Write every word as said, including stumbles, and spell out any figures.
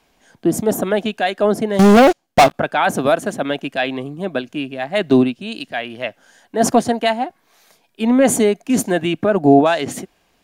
तो इसमें समय की इकाई कौन सी नहीं है, प्रकाश वर्ष समय की इकाई नहीं है, बल्कि क्या है, दूरी की इकाई है। नेक्स्ट क्वेश्चन क्या है, इनमें से किस नदी पर गोवा स्थित